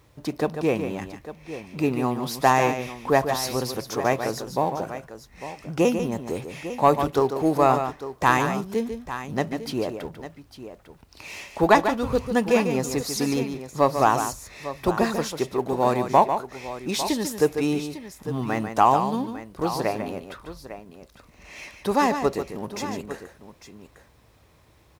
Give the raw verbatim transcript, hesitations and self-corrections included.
Към гения. Гениалността е, която свързва човека с Бога. Геният е, който тълкува тайните на битието. Когато духът на гения се всели във вас, тогава ще проговори Бог и ще настъпи моментално прозрението. Това е пътят на ученик.